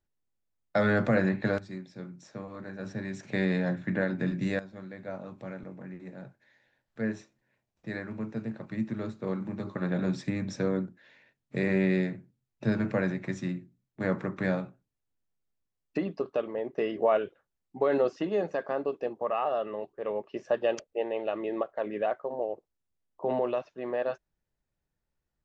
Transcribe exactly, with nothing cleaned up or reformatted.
A mí me parece que los Simpsons son esas series que al final del día son legado para la humanidad. Pues tienen un montón de capítulos, todo el mundo conoce a los Simpsons. eh, entonces me parece que sí, muy apropiado. Sí, totalmente igual. Bueno, siguen sacando temporada, ¿no? Pero quizá ya no tienen la misma calidad como, como las primeras.